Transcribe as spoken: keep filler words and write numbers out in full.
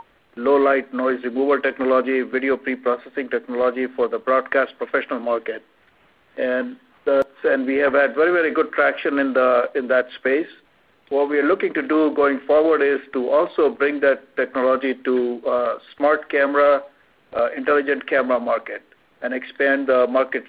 low light noise removal technology, video pre-processing technology for the broadcast professional market. And the, and we have had very, very good traction in the in that space. What we are looking to do going forward is to also bring that technology to uh, smart camera, uh, intelligent camera market, and expand the market